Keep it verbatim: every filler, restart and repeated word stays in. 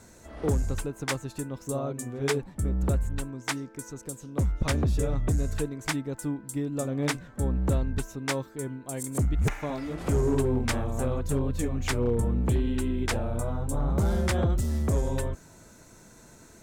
Und das letzte, was ich dir noch sagen will, mit dreizehn Jahren Musik ist das Ganze noch peinlicher, in der Trainingsliga zu gelangen und dann bist du noch im eigenen Beat gefangen. Du machst Autotune schon wieder mal an.